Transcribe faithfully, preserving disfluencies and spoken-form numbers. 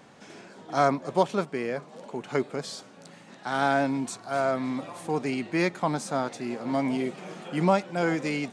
Um, a bottle of beer called Hopus, and um, for the beer connoisseur among you, you might know the